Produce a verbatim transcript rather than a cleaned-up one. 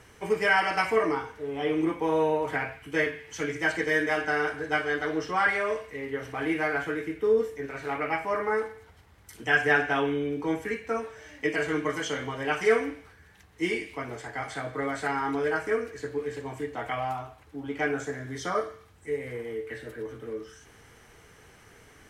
¿Cómo funciona la plataforma? Eh, hay un grupo, o sea, tú te solicitas que te den de alta, de dar de alta a un usuario, ellos validan la solicitud, entras en la plataforma, das de alta un conflicto, entras en un proceso de moderación y cuando se, acaba, se aprueba esa moderación, ese, ese conflicto acaba publicándose en el visor, eh, que es lo que vosotros